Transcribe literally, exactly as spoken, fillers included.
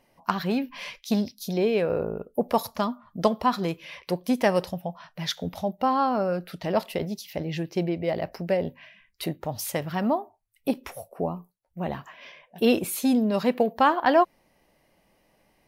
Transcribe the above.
arrive qu'il qu'il est euh, opportun d'en parler. Donc dites à votre enfant, bah, je comprends pas, euh, tout à l'heure tu as dit qu'il fallait jeter bébé à la poubelle, tu le pensais vraiment? Et pourquoi? Voilà. Et s'il ne répond pas, alors